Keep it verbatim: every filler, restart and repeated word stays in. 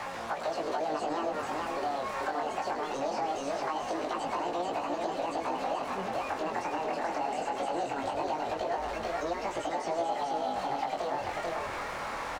porque es el tipo de una señal de cómo hay estaciones, y eso es varias implicancias para el G P S, pero también tiene implicancias para la seguridad. Porque una cosa es el presupuesto del seis mil como el que atendía el objetivo, y otra si se consigue el otro objetivo.